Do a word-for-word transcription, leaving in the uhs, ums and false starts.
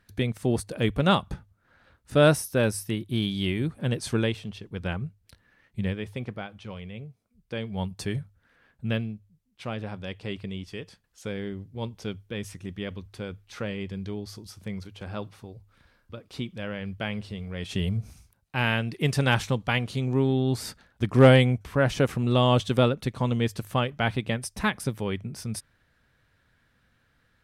being forced to open up. First, there's the E U and its relationship with them. You know, they think about joining, don't want to, and then try to have their cake and eat it. So want to basically be able to trade and do all sorts of things which are helpful, but keep their own banking regime. And international banking rules, the growing pressure from large developed economies to fight back against tax avoidance. And